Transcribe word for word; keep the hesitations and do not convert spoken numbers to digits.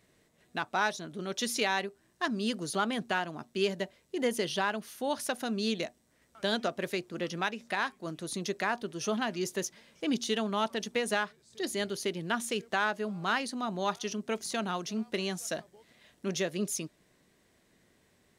Na página do noticiário, amigos lamentaram a perda e desejaram força à família. Tanto a Prefeitura de Maricá quanto o Sindicato dos Jornalistas emitiram nota de pesar, dizendo ser inaceitável mais uma morte de um profissional de imprensa. No dia vinte e cinco